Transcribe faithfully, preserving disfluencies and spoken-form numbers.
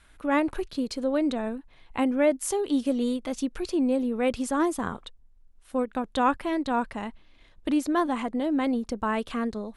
ran quickly to the window and read so eagerly that he pretty nearly read his eyes out, for it got darker and darker, but his mother had no money to buy a candle